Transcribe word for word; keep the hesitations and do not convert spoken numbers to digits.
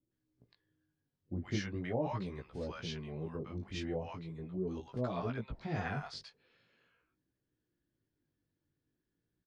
We shouldn't be walking in the flesh anymore, but we should be walking in the will of God in the past.